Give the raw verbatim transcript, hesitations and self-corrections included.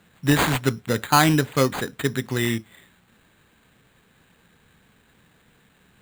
this is the, the kind of folks that typically